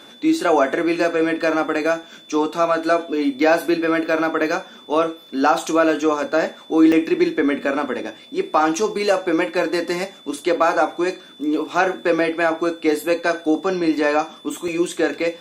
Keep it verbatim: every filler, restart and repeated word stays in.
तीसरा water bill का payment करना पड़ेगा, चौथा मतलब गैस बिल पेमेंट करना पड़ेगा, और लास्ट वाला जो होता है वो इलेक्ट्रिक बिल पेमेंट करना पड़ेगा। ये पांचों बिल आप पेमेंट कर देते हैं, उसके बाद आपको एक हर पेमेंट में आपको एक कैशबैक का कूपन मिल जाएगा, उसको यूज करके